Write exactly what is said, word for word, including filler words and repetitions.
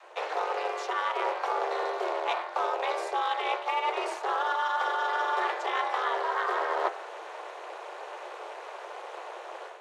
Cominciare ancora, è come il sole che risorge alla